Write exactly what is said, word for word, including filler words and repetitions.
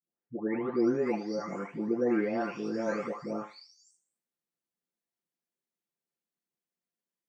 Porque como te digo, como que bajamos full de calidad, no fue una barra pasada.